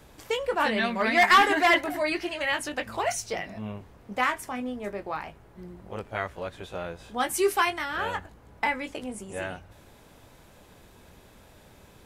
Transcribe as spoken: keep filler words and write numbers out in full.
think about it no anymore. Brain. You're out of bed before you can even answer the question. Mm. That's finding your big why. Mm. What a powerful exercise. Once you find that, yeah. everything is easy. Yeah.